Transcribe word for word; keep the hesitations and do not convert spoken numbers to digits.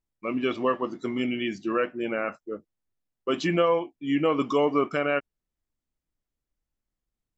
Let me just work with the communities directly in Africa. But you know, you know the goal of the Pan-African